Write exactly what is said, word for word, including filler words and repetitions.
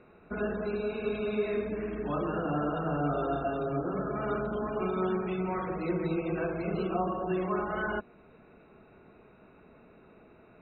وما